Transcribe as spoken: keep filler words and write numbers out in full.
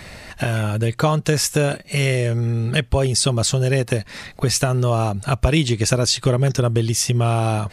uh, del contest e, um, e poi insomma suonerete quest'anno a, a Parigi, che sarà sicuramente una bellissima